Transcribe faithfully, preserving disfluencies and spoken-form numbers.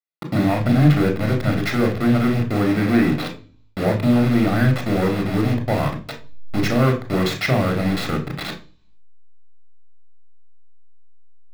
and often enter it at a temperature of three hundred forty degrees, walking over the iron floor with wooden clogs, which are of course charred on the surface.